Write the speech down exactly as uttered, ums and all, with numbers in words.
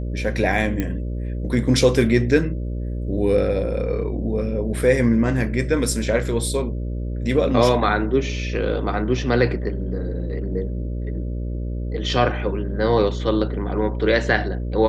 بشكل عام يعني. ممكن يكون شاطر جدا و... و... وفاهم المنهج جدا بس مش عارف يوصله. دي بقى اه المشكلة. ما عندوش ما عندوش ملكة ال... ال... ال... الشرح، وان هو يوصل لك المعلومة بطريقة سهلة. هو